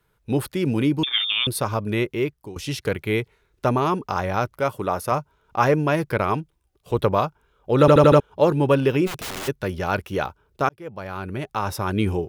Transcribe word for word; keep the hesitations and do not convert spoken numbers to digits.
मुफ्ती मुनीबुर साहब ने एक कोशिश करके तमाम आयात का खुलासा अइम्मा-ए कराम, खुतबा, उलमा और मुबल्लिगीन के लिए तैयार किया ताकि बयान में आसानी हो।